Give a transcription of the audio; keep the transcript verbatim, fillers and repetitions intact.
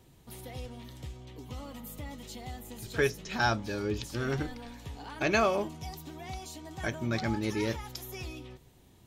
Press tab, Doge. I know. Acting like I'm an idiot.